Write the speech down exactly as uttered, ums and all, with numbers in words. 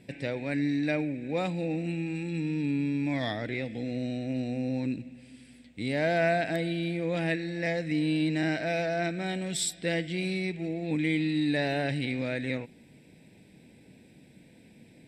تولوا وهم معرضون يا أيها الذين آمنوا استجيبوا لله وللرسول